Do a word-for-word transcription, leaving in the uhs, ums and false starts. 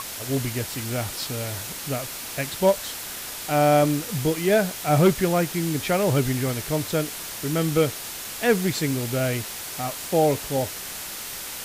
I will be getting that uh, that Xbox. Um, but yeah, I hope you're liking the channel, hope you're enjoying the content. Remember, every single day at four o'clock